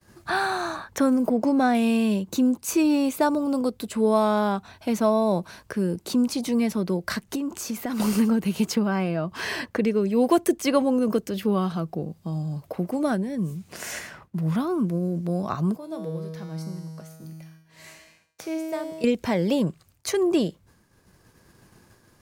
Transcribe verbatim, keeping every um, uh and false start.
저는 고구마에 김치 싸먹는 것도 좋아해서 그 김치 중에서도 갓김치 싸먹는 거 되게 좋아해요. 그리고 요거트 찍어 먹는 것도 좋아하고 어, 고구마는 뭐랑 뭐, 뭐 아무거나 먹어도 다 맛있는 것 같습니다. 칠삼일팔 님 춘디